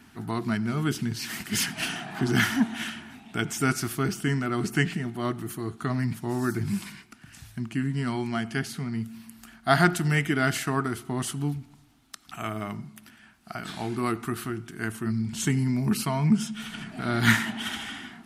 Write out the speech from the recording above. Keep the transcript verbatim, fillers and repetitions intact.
about my nervousness, because that's that's the first thing that I was thinking about before coming forward and, and giving you all my testimony. I had to make it as short as possible, um, I, although I preferred Ephraim singing more songs. Uh,